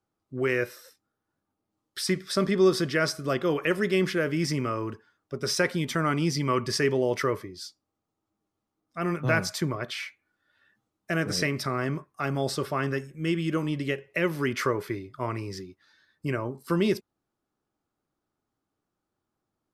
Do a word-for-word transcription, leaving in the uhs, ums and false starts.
with, see, some people have suggested like, oh, every game should have easy mode, but the second you turn on easy mode, disable all trophies. I don't know. Oh. That's too much. And at right. the same time, I'm also fine that maybe you don't need to get every trophy on easy. You know, for me, it's